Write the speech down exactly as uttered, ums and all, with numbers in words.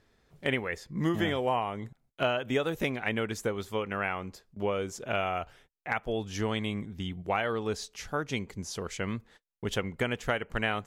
Anyways, moving yeah. along. Uh, the other thing I noticed that was floating around was uh, Apple joining the Wireless Charging Consortium, which I'm going to try to pronounce